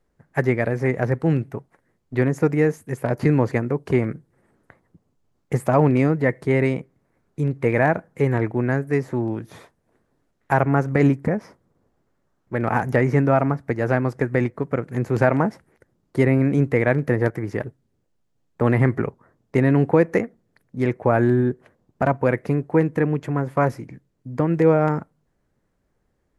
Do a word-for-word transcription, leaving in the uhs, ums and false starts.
a llegar a ese, a ese punto. Yo en estos días estaba chismoseando que Estados Unidos ya quiere integrar en algunas de sus armas bélicas, bueno, ah, ya diciendo armas, pues ya sabemos que es bélico, pero en sus armas quieren integrar inteligencia artificial. Te doy un ejemplo, tienen un cohete y el cual, para poder que encuentre mucho más fácil dónde va